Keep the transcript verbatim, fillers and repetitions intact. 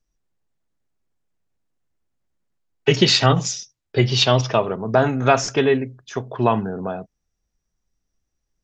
Peki şans? Peki şans kavramı? Ben rastgelelik çok kullanmıyorum hayatımda.